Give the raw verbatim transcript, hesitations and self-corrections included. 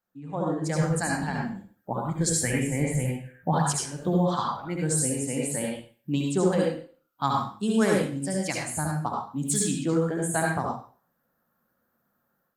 以后人家会赞叹你，哇，那个谁谁谁，哇，讲得多好，那个谁谁谁，你就会啊，因为你在讲三宝，你自己就会跟三宝